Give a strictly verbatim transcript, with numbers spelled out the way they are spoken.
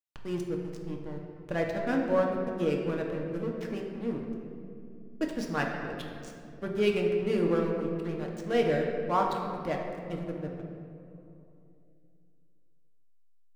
pleased with his people, that I took on board with the gig one of their little tree canoes, which was my fortunes, for gig and canoe were only three nights later washed from the deck into the river.